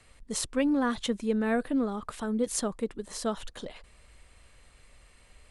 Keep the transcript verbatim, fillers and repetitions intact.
The spring latch of the American lock found its socket with a soft click.